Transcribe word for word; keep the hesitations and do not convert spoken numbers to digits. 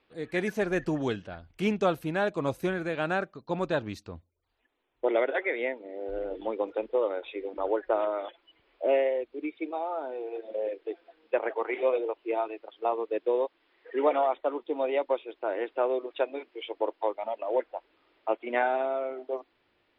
¿Qué dices de tu vuelta? Quinto al final, con opciones de ganar, ¿cómo te has visto? Pues la verdad que bien, eh, muy contento. Ha sido una vuelta eh, durísima, eh, de, de recorrido, de velocidad, de traslado, de todo. Y bueno, hasta el último día pues está, he estado luchando incluso por, por ganar la vuelta. Al final